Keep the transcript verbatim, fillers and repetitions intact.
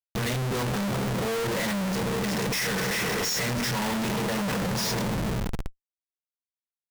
Lingo Old End is the church with Saint John the Evangelist.